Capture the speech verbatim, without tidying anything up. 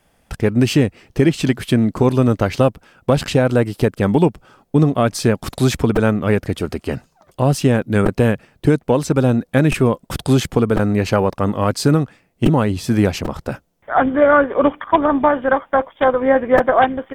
Qerindishi tirikchilik uchun Korlini tashlab, boshqa shaharlarga ketgan bo'lib, uning ochisi qutqizish puli bilan hayot kechirdi ekan. Asiya navbatda to'rt bolasi bilan ana shu qutqizish puli bilan yashayotgan ochisining himoyasida yashamoqda.